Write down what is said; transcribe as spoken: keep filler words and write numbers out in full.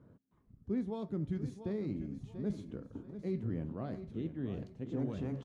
Please welcome to the stage, Mister Adrian Wright. Adrian, take it away.